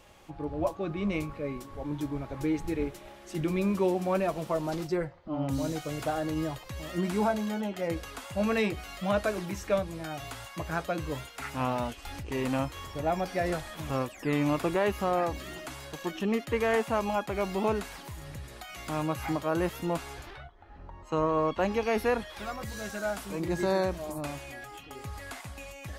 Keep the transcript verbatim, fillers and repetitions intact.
Pero wa ko din eh kay wa man jud naka-base dire. Si Domingo mo ni akong farm manager. Mm. Mo ni pangitaan ninyo. Uh, imigyuhan ninyo ni kay mo mo ni muhatag og discount nga makahatag ko. Ah, okay no. Salamat kayo. Okay mo to guys ha. Uh, opportunity guys sa mga taga Bohol. Uh, mas makalis mo. So, thank you guys sir. Salamat po guys sir. Thank you sir. Uh,